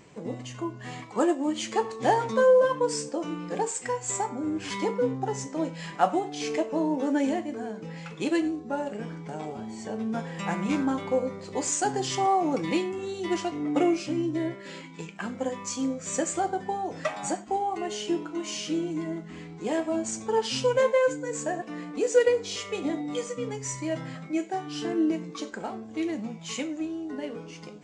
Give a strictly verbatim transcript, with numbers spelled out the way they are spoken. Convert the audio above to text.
Бочку, коля бочка там была пустой, рассказ о мышке был простой, а бочка полная вина, ибо не барахталась она, а мимо кот усатый шел, ленивый шаг пружиня, и обратился слабый пол за помощью к мужчине. Я вас прошу, любезный сэр, извлечь меня из винных сфер, мне даже легче к вам прилинуть, чем в винной бочке.